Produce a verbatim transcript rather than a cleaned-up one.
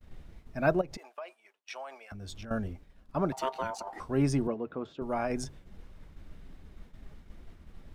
And I'd like to invite you to join me on this journey. I'm going to take you on some crazy roller coaster rides